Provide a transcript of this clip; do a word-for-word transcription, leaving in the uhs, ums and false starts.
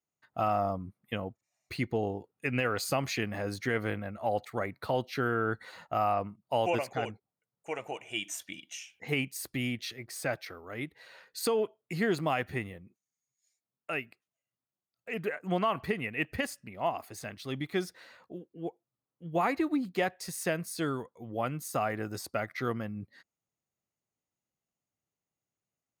um, you know, people in their assumption has driven an alt-right culture, um, all quote this unquote, kind of quote unquote hate speech, hate speech, et cetera. Right. So here's my opinion. Like, it, well, not opinion. It pissed me off essentially because w- why do we get to censor one side of the spectrum and